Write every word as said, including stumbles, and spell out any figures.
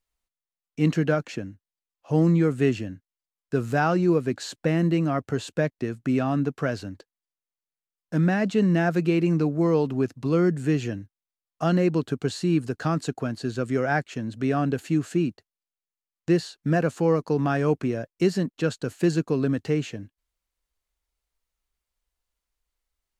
Introduction. Hone your vision. The value of expanding our perspective beyond the present. Imagine navigating the world with blurred vision, unable to perceive the consequences of your actions beyond a few feet. This metaphorical myopia isn't just a physical limitation.